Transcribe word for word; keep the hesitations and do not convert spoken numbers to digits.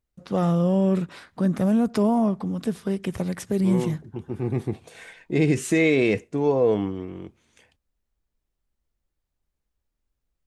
Tatuador, cuéntamelo todo, ¿cómo te fue? ¿Qué tal la Mm. experiencia? Y sí, estuvo, mm,